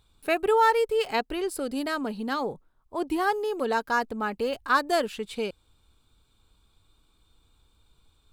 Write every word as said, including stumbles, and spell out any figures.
ફેબ્રુઆરીથી April સુધીના મહિનાઓ ઉદ્યાનની મુલાકાત માટે આદર્શ છે.